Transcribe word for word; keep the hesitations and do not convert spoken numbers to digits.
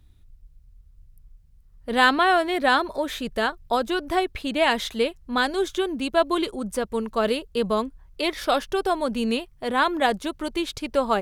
রামায়ণে রাম ও সীতা অযোধ্যায় ফিরে আসলে মানুষজন দীপাবলি উদযাপন করে এবং এর ষষ্ঠতম দিনে রামরাজ্য প্রতিষ্ঠিত হয়।